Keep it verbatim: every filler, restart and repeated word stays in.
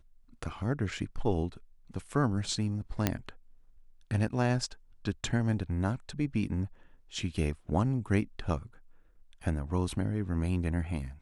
The harder she pulled, the firmer seemed the plant, and at last, determined not to be beaten, she gave one great tug, and the rosemary remained in her hand.